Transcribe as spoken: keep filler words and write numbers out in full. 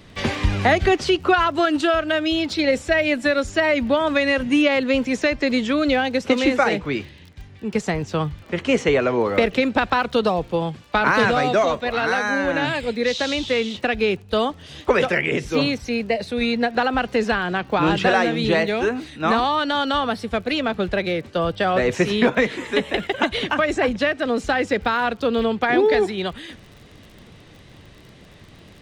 Eccoci qua, buongiorno amici, le sei e zero sei, buon venerdì, è il ventisette di giugno, anche sto mese. Che ci fai qui? In che senso? Perché sei al lavoro? Perché pa- parto dopo, parto ah, dopo, dopo per la laguna, ah. direttamente il traghetto. Come il traghetto? Sì, sì, de- sui, na- dalla Martesana qua. Non ce l'hai un jet? No? no, no, no, ma si fa prima col traghetto. Cioè, Beh, sì. Poi sai, jet non sai se partono, non fai uh. un casino.